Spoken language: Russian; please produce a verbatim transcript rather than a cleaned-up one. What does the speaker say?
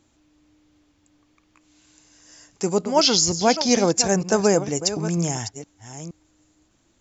ты вот можешь заблокировать рен тв блядь у меня